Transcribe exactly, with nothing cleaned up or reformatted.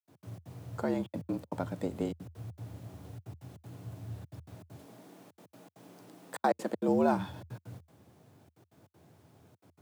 ก็ยังเห็นตัวปกติดีใครจะไปรู้ล่ะ